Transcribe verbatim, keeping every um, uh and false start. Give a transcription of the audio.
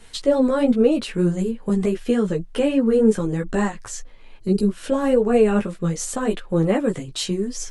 They'll mind me truly when they feel the gay wings on their backs, and do fly away out of my sight whenever they choose.